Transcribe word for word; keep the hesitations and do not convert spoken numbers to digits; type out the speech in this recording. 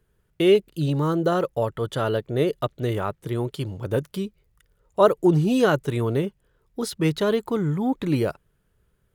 एक ईमानदार ऑटो चालक ने अपने यात्रियों की मदद की और उन्हीं यात्रियों ने उस बेचारे को लूट लिया।